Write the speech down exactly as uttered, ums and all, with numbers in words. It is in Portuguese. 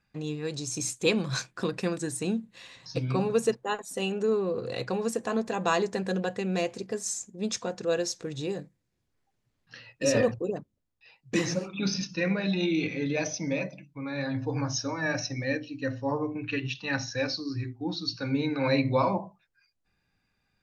nível de sistema, coloquemos assim, é como Sim, você está sendo, é como você está no trabalho tentando bater métricas vinte e quatro horas por dia. Isso é é. loucura. Pensando que o sistema ele, ele é assimétrico, né? A informação é assimétrica, a forma com que a gente tem acesso aos recursos também não é igual.